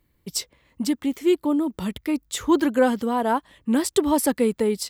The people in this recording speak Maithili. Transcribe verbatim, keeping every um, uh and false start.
अछि जे पृथ्वी कोनो भटकैत क्षुद्र ग्रह द्वारा नष्ट भऽ सकैत अछि।